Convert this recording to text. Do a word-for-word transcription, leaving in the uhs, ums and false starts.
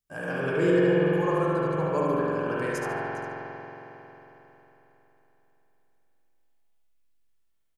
اغلبيه بتحب الكوره، فانت بتروح برضه للاغلبيه ساعات.